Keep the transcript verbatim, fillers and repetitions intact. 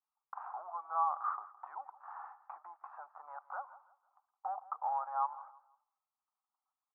tvåhundrasjuttio kubikcentimeter och arean